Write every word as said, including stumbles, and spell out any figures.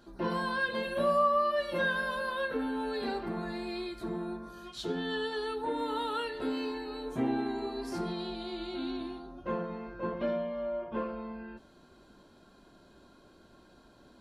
哈利路亚，荣耀归主，使我灵复兴。